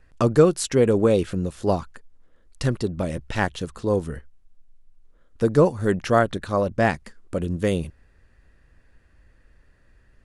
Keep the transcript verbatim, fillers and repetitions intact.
A goat strayed away from the flock, tempted by a patch of clover. The goat herd tried to call it back, but in vain.